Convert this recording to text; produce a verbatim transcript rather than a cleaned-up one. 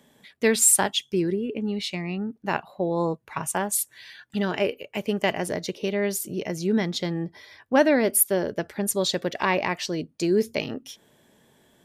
There's such beauty in you sharing that whole process. You know, I, I think that as educators, as you mentioned, whether it's the the principalship, which I actually do think